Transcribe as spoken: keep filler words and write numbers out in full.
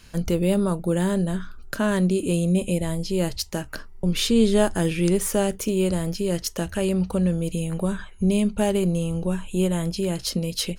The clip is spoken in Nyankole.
ntebe y'amaguru ana kandi eine erangi ya kitaka. Omushaija ajwaire esaati y'erangi ya kitaka y'emikono miraingwa n'empare ndaingwa y'erangi ya kinekye.